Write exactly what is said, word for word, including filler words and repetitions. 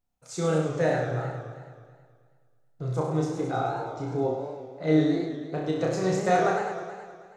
azione interna. Non so come spiegare, tipo è l- l'ambientazione esterna